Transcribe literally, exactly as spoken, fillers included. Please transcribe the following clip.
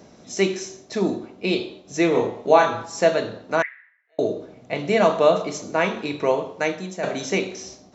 six two eight zero one seven nine four and date of birth is nine April nineteen seventy-six.